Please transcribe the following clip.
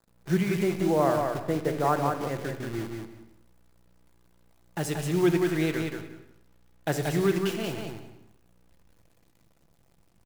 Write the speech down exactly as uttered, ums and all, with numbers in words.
Who do you think you are to think that God wants to answer to you? As if you were the creator. As if you were the king.